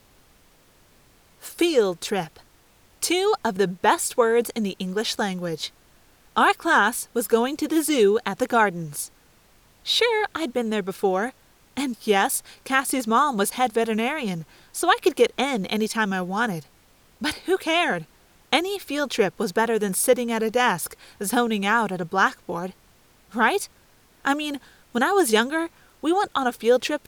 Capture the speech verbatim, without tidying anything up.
Field trip. Two of the best words in the English language. Our class was going to the zoo at the gardens. Sure, I'd been there before. And yes, Cassie's mom was head veterinarian, so I could get in anytime I wanted. But who cared? Any field trip was better than sitting at a desk, zoning out at a blackboard. Right? I mean, when I was younger, we went on a field trip